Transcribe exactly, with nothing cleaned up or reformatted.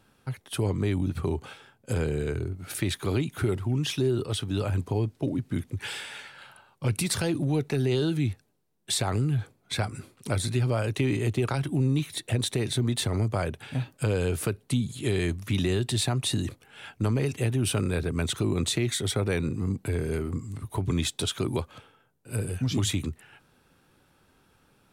tog ham med ud på øh, fiskeri, kørt hundeslæde og så videre, og han prøvede at bo i bygden. Og de tre uger, der lavede vi sangene sammen. Altså det, var, det, det er ret unikt, hans Dahls og mit samarbejde, ja. øh, fordi øh, vi lavede det samtidig. Normalt er det jo sådan, at man skriver en tekst, og så er der en øh, komponist, der skriver øh, Musik. musikken.